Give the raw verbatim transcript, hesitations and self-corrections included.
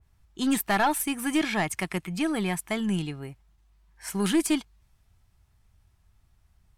и не старался их задержать, как это делали остальные львы. Служитель